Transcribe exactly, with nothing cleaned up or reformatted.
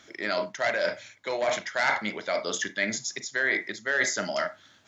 you know, try to go watch a track meet without those two things. It's, it's very, it's very similar.